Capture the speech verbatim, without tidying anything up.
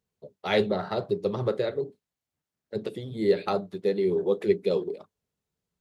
قاعد مع حد، أنت مهما تعمل، أنت في حد تاني واكل الجو يعني.